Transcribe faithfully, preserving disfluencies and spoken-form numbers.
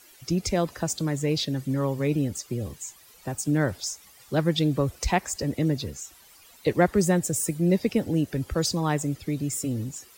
detailed customization of neural radiance fields, that's N E R Fs, leveraging both text and images. It represents a significant leap in personalizing three D scenes,